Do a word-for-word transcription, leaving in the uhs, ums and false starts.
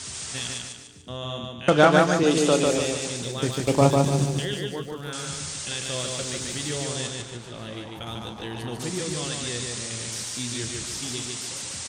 Um, Programa de história. There's a workaround, and I thought I'd make a video on it because I found that there's no videos on it yet, and it's easier to see it.